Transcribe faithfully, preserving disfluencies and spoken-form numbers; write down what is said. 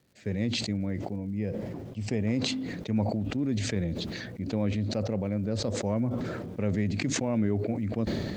diferente, tem uma economia diferente, tem uma cultura diferente. Então a gente está trabalhando dessa forma para ver de que forma eu, enquanto